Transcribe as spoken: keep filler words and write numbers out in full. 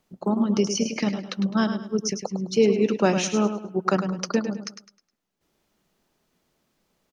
ubwonko ndetse rikanatuma umwana uvutse ku mubyeyi uyirwaye ashobora kuvukana umutwe muto.